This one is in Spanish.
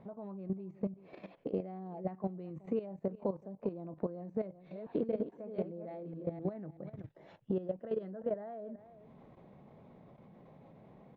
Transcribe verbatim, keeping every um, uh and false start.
como quien dice, era, la convencía a hacer cosas que ella no podía hacer y le dice que él era el bueno, pues, y ella creyendo que era él,